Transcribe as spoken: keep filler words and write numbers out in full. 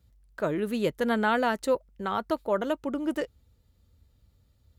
கழுவி எத்தன நாள் ஆச்சோ, நாத்தம் குடல புடுங்குது.